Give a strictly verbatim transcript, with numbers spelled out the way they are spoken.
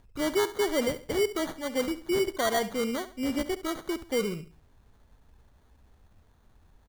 প্রযোজ্য হলে এই প্রশ্নগুলি ফিল্ড করার জন্য নিজেকে প্রস্তুত করুন।